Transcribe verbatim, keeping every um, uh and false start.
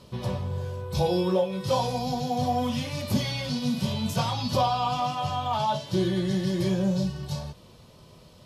屠龍刀已天天斬不斷。